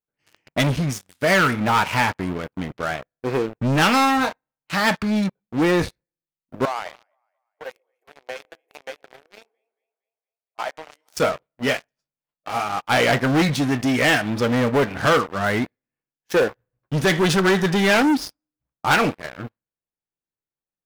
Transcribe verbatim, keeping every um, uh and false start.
And he's very not happy with me, Brett. Mm-hmm. Not happy with Brian. Wait, he made the, he made the movie? I believe so, yes. Uh, I, I can read you the D Ms. I mean, it wouldn't hurt, right? Sure. You think we should read the D Ms? I don't care.